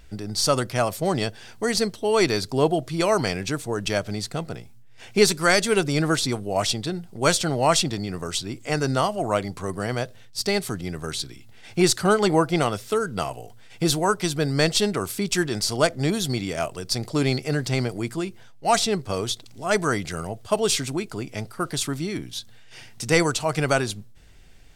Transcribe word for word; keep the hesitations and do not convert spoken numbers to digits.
in Southern California, where he's employed as global P R manager for a Japanese company. He is a graduate of the University of Washington, Western Washington University, and the novel writing program at Stanford University. He is currently working on a third novel. His work has been mentioned or featured in select news media outlets, including Entertainment Weekly, Washington Post, Library Journal, Publishers Weekly, and Kirkus Reviews. Today we're talking about his